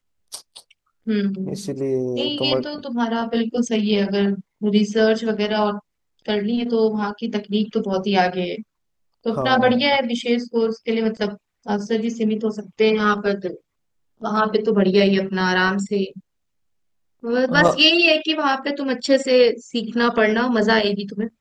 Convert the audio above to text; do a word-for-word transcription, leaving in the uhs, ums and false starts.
हम्म हम्म। इसलिए नहीं, तुम। ये तो तुम्हारा बिल्कुल सही है। अगर रिसर्च वगैरह और करनी है तो वहाँ की तकनीक तो बहुत ही आगे है। तो अपना हाँ। बढ़िया है विशेष कोर्स के लिए, मतलब अवसर भी सीमित हो सकते हैं यहाँ पर, तो वहां पे तो बढ़िया ही अपना आराम से। ब- बस हाँ। यही है कि वहां पे तुम अच्छे से सीखना पढ़ना, मजा आएगी तुम्हें।